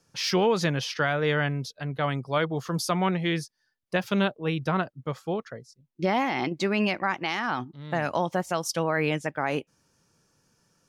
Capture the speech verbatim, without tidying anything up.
shores in Australia and and going global from someone who's definitely done it before, Tracy. Yeah, and doing it right now. Mm. The author self story is a great